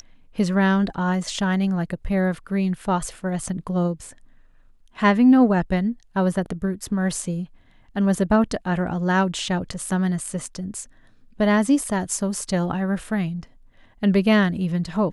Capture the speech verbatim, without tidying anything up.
his round eyes shining like a pair of green phosphorescent globes. Having no weapon, I was at the brute's mercy, and was about to utter a loud shout to summon assistance, but as he sat so still I refrained, and began even to hope